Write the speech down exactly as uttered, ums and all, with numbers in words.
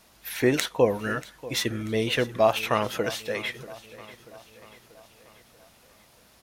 Fields Corner is a major bus transfer station.